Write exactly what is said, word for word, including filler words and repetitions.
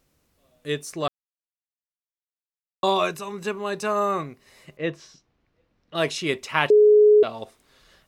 It's like, oh, it's on the tip of my tongue. It's like she attached herself